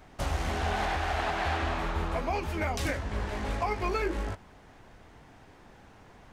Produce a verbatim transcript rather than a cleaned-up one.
Emotion out there. Unbelievable.